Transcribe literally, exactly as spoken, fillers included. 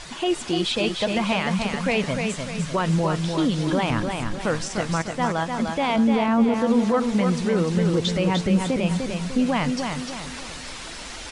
Hasty shake of the hand to the cravens. One more keen glance, first at Marcella, and then down the little workman's room in which they had been sitting. He went.